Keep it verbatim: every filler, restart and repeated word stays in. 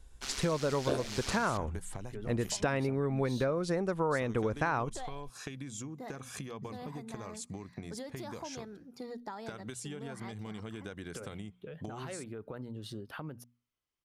hill that overlooked the town, and its dining room windows and the veranda without